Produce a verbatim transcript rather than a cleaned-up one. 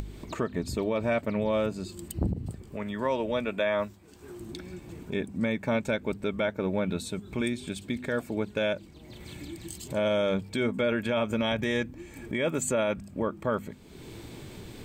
crooked. So what happened was is when you roll the window down, it made contact with the back of the window. So please just be careful with that. Uh, do a better job than I did. The other side worked perfect.